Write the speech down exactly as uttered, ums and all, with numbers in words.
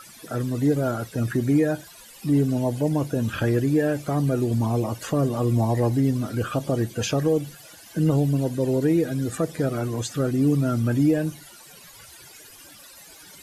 المديرة التنفيذية لمنظمة خيرية تعمل مع الأطفال المعرضين لخطر التشرد، إنه من الضروري أن يفكر الأستراليون مليا